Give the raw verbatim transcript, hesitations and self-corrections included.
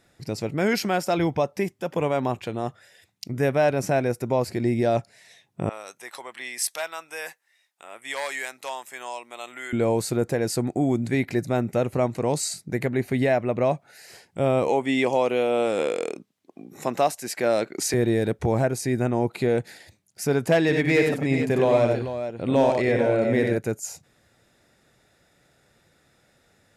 Men hur som helst allihopa, titta på de här matcherna. Det är världens härligaste basketliga. uh, Det kommer bli spännande. uh, Vi har ju en damfinal mellan Luleå och Södertälje som oundvikligt väntar framför oss. Det kan bli för jävla bra. uh, Och vi har uh, fantastiska serier på här sidan. Och uh, Södertälje, vi vet att ni inte la er, la er medvetet.